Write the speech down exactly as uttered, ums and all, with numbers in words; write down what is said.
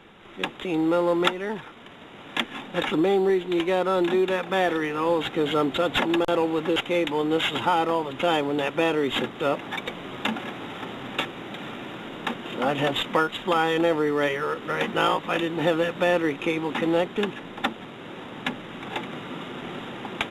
fifteen millimeter. That's the main reason you got to undo that battery, though, is because I'm touching metal with this cable, and this is hot all the time when that battery's hooked up. I'd have sparks flying everywhere right now if I didn't have that battery cable connected.